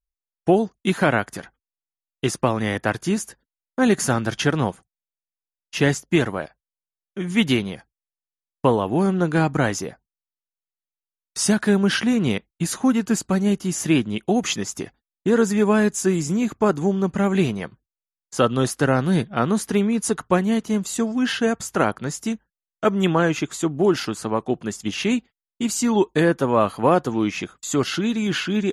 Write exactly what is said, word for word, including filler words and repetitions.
Пол и характер. Исполняет артист Александр Чернов. Часть первая. Введение. Половое многообразие. Всякое мышление исходит из понятий средней общности и развивается из них по двум направлениям. С одной стороны, оно стремится к понятиям все высшей абстрактности, обнимающих все большую совокупность вещей и в силу этого охватывающих все шире и шире